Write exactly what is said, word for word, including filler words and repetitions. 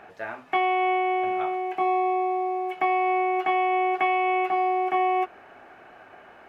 down and up.